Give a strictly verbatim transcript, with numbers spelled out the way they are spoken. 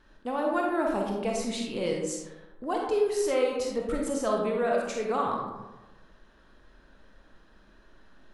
Now I wonder if I can guess who she is. What do you say to the Princess Elvira of Tregong?